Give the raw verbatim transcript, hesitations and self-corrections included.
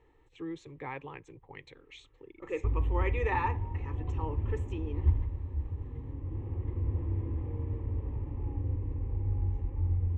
through some guidelines and pointers, please. Okay, but before I do that, I have to tell Christine.